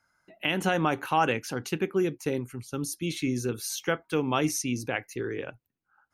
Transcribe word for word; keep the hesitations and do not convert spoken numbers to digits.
Antimycotics are typically obtained from some species of Streptomyces bacteria.